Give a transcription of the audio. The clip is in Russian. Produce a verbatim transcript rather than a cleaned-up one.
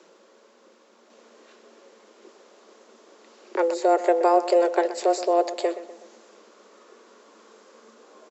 обзор рыбалки на кольцо с лодки.